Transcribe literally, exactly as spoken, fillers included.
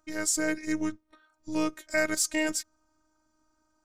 He has said it would look at askance